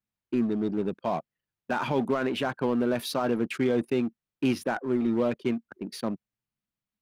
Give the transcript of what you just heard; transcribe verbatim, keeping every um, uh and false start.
in the middle of the park. That whole Granit Xhaka on the left side of a trio thing, is that really working? I think some